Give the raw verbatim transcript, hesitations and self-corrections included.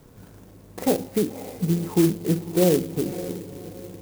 Catfish bee hoon is very tasty.